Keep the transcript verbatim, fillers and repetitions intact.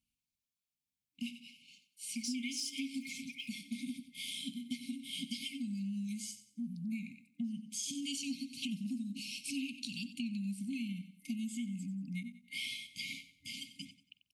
Siguro siyaもうし、ね、死んでしまったらもうそれっきりっていうのもすごい悲しいですもんね。